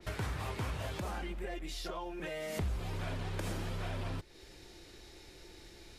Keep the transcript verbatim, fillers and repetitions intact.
I want that body, baby, show me.